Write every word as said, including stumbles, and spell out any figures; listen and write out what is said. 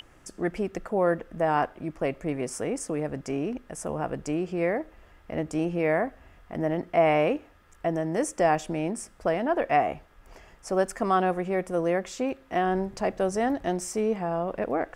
repeat the chord that you played previously. So we have a D, so we'll have a D here, and a D here, and then an A, and then this dash means play another A. So let's come on over here to the lyric sheet and type those in and see how it works.